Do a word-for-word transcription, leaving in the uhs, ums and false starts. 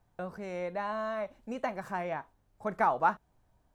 โอเคได้นี่แต่งกับใครอ่ะคนเก่าปะ